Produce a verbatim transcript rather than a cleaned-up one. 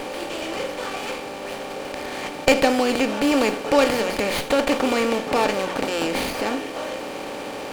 Это мой любимый пользователь. Что ты к моему парню клеишься?